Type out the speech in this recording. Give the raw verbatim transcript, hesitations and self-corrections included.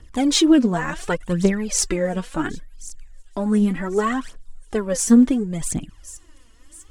Then she would laugh like the very spirit of fun. Only in her laugh, there was something missing.